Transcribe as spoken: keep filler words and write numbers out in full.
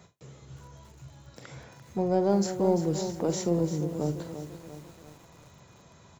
Магаданская область, поселок Зубат.